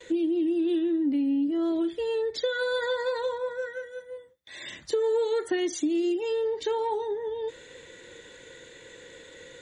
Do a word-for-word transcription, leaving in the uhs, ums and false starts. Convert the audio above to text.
心里有一真，住在心中。